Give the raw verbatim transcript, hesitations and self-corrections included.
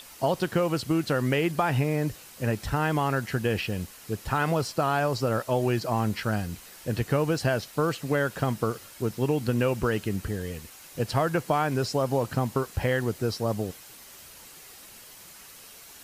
Alta-Covas boots are made by hand in a time-honored tradition with timeless styles that are always on trend. And Tecovas has first wear comfort with little to no break-in period. It's hard to find this level of comfort paired with this level